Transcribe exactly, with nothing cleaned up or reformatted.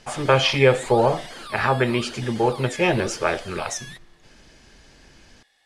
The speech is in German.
warfen Bashir vor, er habe nicht die gebotene Fairness walten lassen.